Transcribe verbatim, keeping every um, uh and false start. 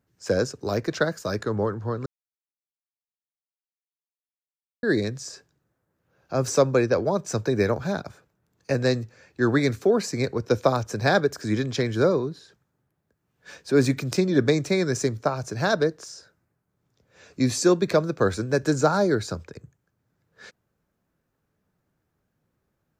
says, like attracts like, or more importantly, experience of somebody that wants something they don't have. And then you're reinforcing it with the thoughts and habits because you didn't change those. So as you continue to maintain the same thoughts and habits, you still become the person that desires something.